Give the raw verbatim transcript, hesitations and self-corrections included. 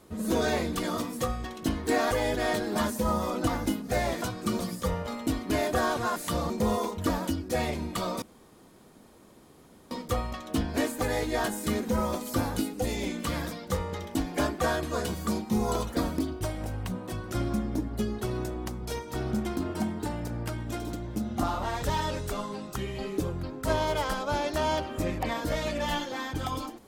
Sueños de arena en las olas de tus nevadas o boca tengo. Estrellas y rosas, niña, cantando en Fukuoka. Pa' bailar contigo, para bailar, que me alegra la noche.